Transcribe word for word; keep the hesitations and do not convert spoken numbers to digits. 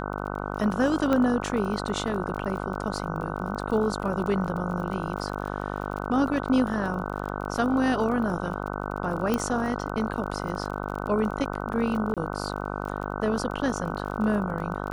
And though there were no trees to show the playful tossing movement caused by the wind among the leaves, Margaret knew how, somewhere or another, by wayside, in copses, or in thick green woods, there was a pleasant, murmuring,